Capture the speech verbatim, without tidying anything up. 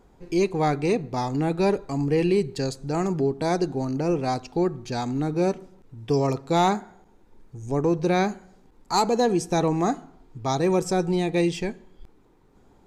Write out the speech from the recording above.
एक वागे भावनगर, अमरेली, जसदण, बोटाद, गोंडल, राजकोट, जामनगर, धोळका, वडोदरा आ बधा विस्तारों में भारे वरसादनी आगाही है।